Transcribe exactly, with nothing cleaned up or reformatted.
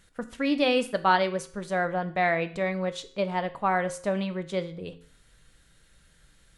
For three days the body was preserved unburied, during which it had acquired a stony rigidity.